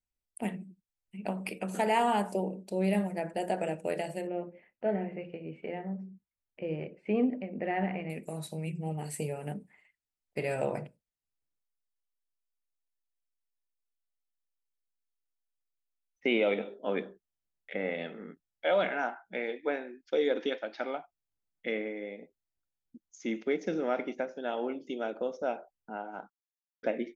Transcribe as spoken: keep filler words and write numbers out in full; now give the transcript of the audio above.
Bueno, aunque, ojalá tu- tuviéramos la plata para poder hacerlo todas las veces que quisiéramos, eh, sin entrar en el consumismo masivo, ¿no? Pero bueno, Sí, obvio, obvio. Eh, pero bueno, nada, eh, bueno, fue divertida esta charla. Eh, si pudiese sumar quizás una última cosa a